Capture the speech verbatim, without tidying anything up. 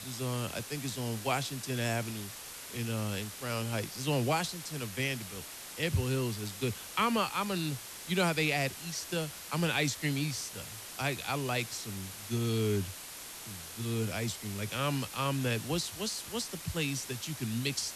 It's on, I think it's on Washington Avenue in uh, in Crown Heights. It's on Washington or Vanderbilt. Ample Hills is good. I'm a, I'm an, you know how they add Easter? I'm an ice cream Easter. I, I like some good, good ice cream. Like I'm, I'm that. What's, what's, what's the place that you can mix